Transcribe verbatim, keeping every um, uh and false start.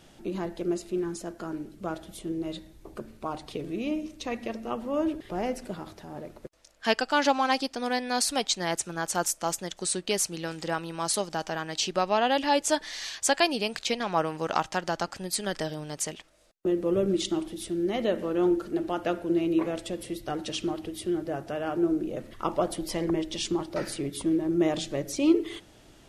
Իհարկե մեզ ֆինանսական բարդություններ կպարգևի ճակերտավոր, բայց կհաղթահարենք։ Հայկական ժամանակի տնօրենն ասում է, չնայած մնացած տասներկու կόμμα պենս միլիոն դրամի մասով դատարանը չի բավարարել հայցը, սակայն իրենք չեն համարում, որ արդար դատաքննություն է տեղի ունեցել։ Մեր բոլոր միջնորդությունները, որոնք նպատակ ունեն ի վերջո ցույց տալ ճշմարտությունը դատարանում եւ ապացուցել մեր ճշմարտացիությունը, մերժվեցին։